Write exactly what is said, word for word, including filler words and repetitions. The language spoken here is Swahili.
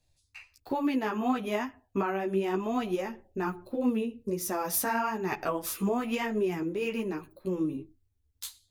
Kumi na moja mara mia moja na kumi ni sawasawa na elfu moja mia mbili na kumi.